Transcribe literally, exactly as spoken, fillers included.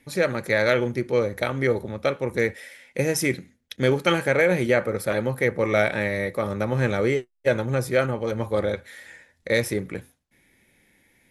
¿cómo se llama? Que haga algún tipo de cambio como tal, porque es decir, me gustan las carreras y ya, pero sabemos que por la, eh, cuando andamos en la vía, andamos en la ciudad, no podemos correr. Es simple.